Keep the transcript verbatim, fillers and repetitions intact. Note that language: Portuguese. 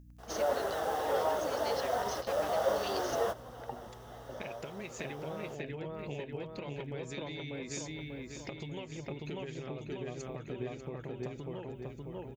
Seria uma, seria uma, uma, uma boa troca, mas ele, mas ele, tá tudo novinho, tá tudo novinho, tá tudo novinho, tá tudo novo, tá tudo novo.